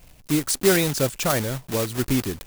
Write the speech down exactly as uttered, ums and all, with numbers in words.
The experience of China was repeated.